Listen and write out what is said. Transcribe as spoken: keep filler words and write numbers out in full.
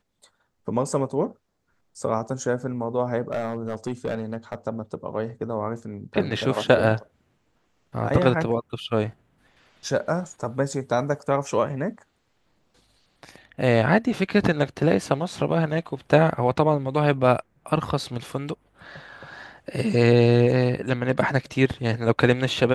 في مرسى مطروح. صراحة شايف الموضوع هيبقى لطيف يعني هناك، حتى لما تبقى رايح كده وعارف ان انت ممكن المكان نشوف هتقعد فيه شقة، أكتر. أعتقد أي هتبقى حاجة. ألطف شوية. شقة، طب ماشي، انت عندك تعرف شقق هناك؟ آه عادي، فكرة إنك تلاقي سمسرة بقى هناك وبتاع، هو طبعا الموضوع هيبقى أرخص من الفندق. آه لما نبقى احنا كتير، يعني لو كلمنا الشباب